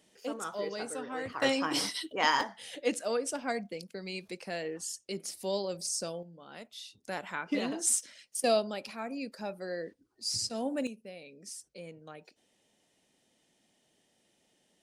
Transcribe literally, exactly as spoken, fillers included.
Some it's always a, a hard, really hard thing. Yeah. It's always a hard thing for me because it's full of so much that happens. Yeah. So I'm like, how do you cover so many things in like